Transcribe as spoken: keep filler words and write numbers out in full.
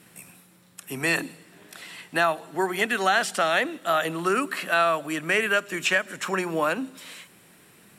Amen. Now, where we ended last time uh, in Luke, uh, we had made it up through chapter twenty-one.